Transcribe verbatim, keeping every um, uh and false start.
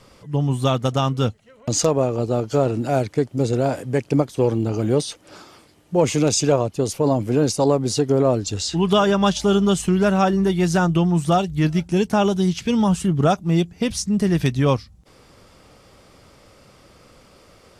Domuzlar dadandı. Sabaha kadar karın erkek mesela beklemek zorunda kalıyoruz. Boşuna silah atıyoruz falan filan, işte alabilsek öyle alacağız. Uludağ yamaçlarında sürüler halinde gezen domuzlar girdikleri tarlada hiçbir mahsul bırakmayıp hepsini telef ediyor.